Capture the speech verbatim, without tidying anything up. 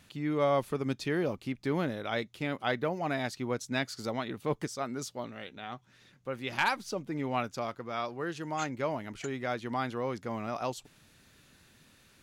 you uh, for the material. Keep doing it. I can't. I don't want to ask you what's next because I want you to focus on this one right now. But if you have something you want to talk about, where's your mind going? I'm sure you guys, your minds are always going elsewhere.